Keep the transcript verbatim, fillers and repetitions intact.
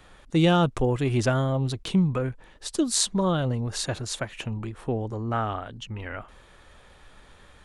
The yard porter, his arms akimbo, stood smiling with satisfaction before the large mirror.